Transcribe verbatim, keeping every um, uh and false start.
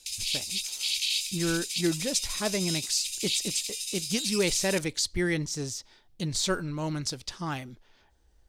thing. You're you're just having an ex- it's it's it gives you a set of experiences in certain moments of time.